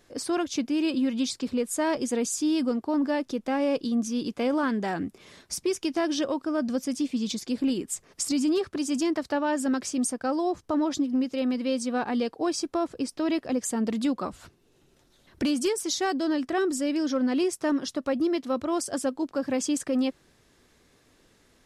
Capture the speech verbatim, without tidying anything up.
сорок четыре юридических лица из России, Гонконга, Китая, Индии и Таиланда. В списке также около двадцати физических лиц. Среди них президент АвтоВАЗа Максим Соколов, помощник Дмитрия Медведева Олег Осипов, историк Александр Дюков. Президент США Дональд Трамп заявил журналистам, что поднимет вопрос о закупках российской нефти